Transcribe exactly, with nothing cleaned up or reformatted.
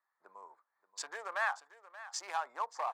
The move. So do the math. See how you'll profit.